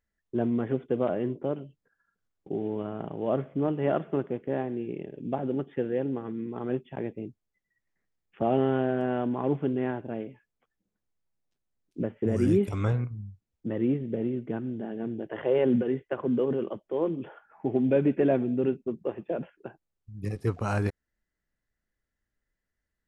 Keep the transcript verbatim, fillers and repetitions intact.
لما شفت بقى انتر و... وارسنال. هي ارسنال كده كده يعني بعد ماتش الريال ما, ما عملتش حاجه تاني، فانا معروف ان هي هتريح. بس باريس، وكمان باريس باريس جامده جامده. تخيل باريس تاخد دوري الابطال ومبابي طلع من دور ال ستاشر. دي هتبقى